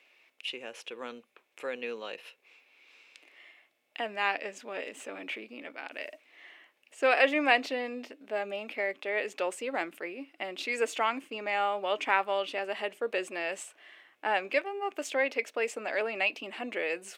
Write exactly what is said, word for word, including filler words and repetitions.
she has to run for a new life. And that is what is so intriguing about it. So as you mentioned, the main character is Dulcie Renfrey, and she's a strong female, well-traveled, she has a head for business. Um, given that the story takes place in the early nineteen hundreds,